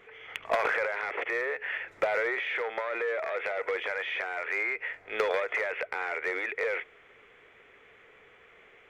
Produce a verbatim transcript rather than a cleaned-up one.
آخر هفته برای شمال آذربایجان شرقی نقاطی از اردبیل ارتفاع